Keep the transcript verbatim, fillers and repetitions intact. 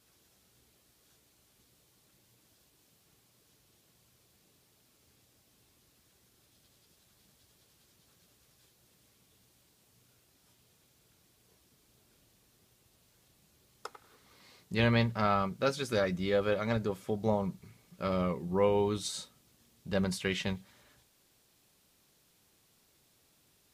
You know what I mean? Um, that's just the idea of it. I'm going to do a full-blown uh, rose demonstration.